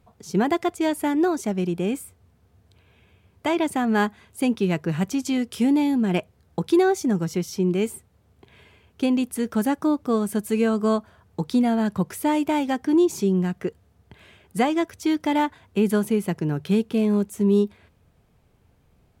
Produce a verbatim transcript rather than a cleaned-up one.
島田克也さんのおしゃべりです。平さんはせんきゅうひゃくはちじゅうきゅうねん生まれ、沖縄市のご出身です。県立コザ高校を卒業後、沖縄国際大学に進学。在学中から映像制作の経験を積み、